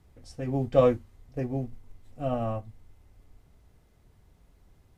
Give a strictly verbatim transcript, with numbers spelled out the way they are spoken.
So they will do, they will uh,